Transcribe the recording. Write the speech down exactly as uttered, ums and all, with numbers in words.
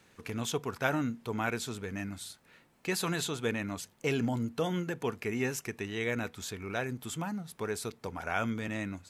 porque no soportaron tomar esos venenos. ¿Qué son esos venenos? El montón de porquerías que te llegan a tu celular en tus manos. Por eso tomarán venenos.